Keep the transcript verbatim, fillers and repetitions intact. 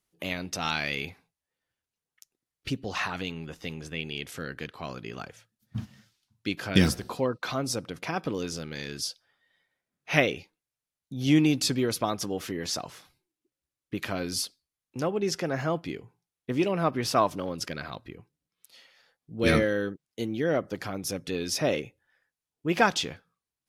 anti people having the things they need for a good quality life. Because yeah. the core concept of capitalism is, hey, you need to be responsible for yourself because nobody's going to help you. If you don't help yourself, no one's going to help you. Where yeah. in Europe, the concept is, hey, we got you.